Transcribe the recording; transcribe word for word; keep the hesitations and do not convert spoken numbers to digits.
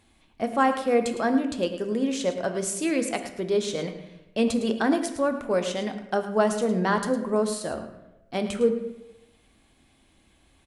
If I cared to undertake the leadership of a serious expedition into the unexplored portion of western Mato Grosso and to